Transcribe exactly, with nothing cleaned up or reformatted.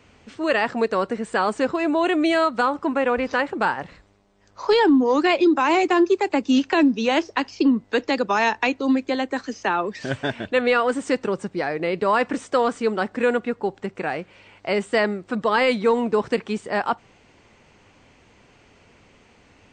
Voorreg om met haar te gesels. So, goeiemôre Mia, welkom by Radio Tygerberg. Goeiemôre en baie dankie dat ek hier kan wees. Ek sien bitter baie uit om met julle te gesels. Nou Mia, ons is so trots op jou, nee. Daai prestasie om daai kroon op jou kop te kry is um, vir baie jong dogtertjies 'n uh,